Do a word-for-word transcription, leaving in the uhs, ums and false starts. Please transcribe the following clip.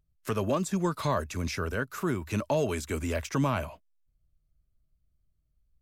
For the ones who work hard to ensure their crew can always go the extra mile,